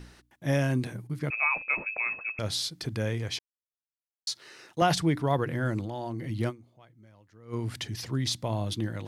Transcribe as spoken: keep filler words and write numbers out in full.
And we've got us today. Last week, Robert Aaron Long, a young white male, drove to three spas near Atlanta